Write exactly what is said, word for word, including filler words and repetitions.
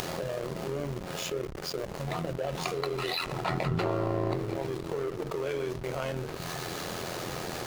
uh, room shake. So come on, adapt a little bit. All these poor ukuleles behind